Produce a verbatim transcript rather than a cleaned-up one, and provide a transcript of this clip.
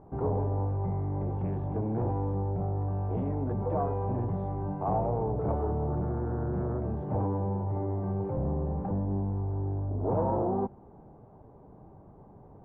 Gold is just a mist in the darkness, all covered in snow. Whoa.